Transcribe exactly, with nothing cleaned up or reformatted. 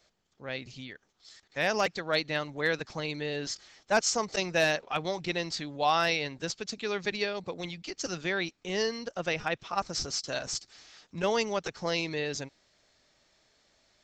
right here. Okay, I like to write down where the claim is. That's something that I won't get into why in this particular video, but when you get to the very end of a hypothesis test, knowing what the claim is and